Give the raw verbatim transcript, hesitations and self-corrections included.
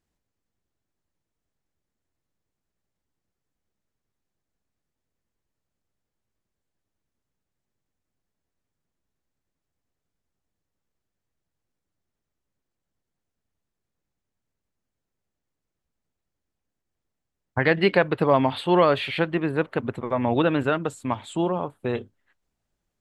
الحاجات دي كانت بتبقى محصورة، الشاشات دي بالذات كانت بتبقى موجودة من زمان بس محصورة في